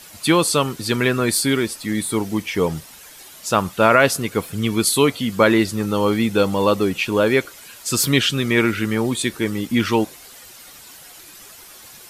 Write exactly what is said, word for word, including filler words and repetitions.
тесом, земляной сыростью и сургучом. Сам Тарасников, невысокий, болезненного вида молодой человек, со смешными рыжими усиками и жел...